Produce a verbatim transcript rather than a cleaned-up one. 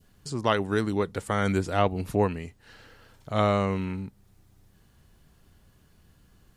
This is like really what defined this album for me. Um,